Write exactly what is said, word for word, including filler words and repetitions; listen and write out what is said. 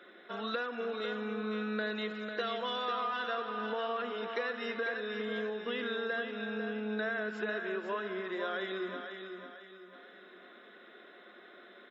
أظلم ممن افترى على الله كذبا ليضل الناس بغير علم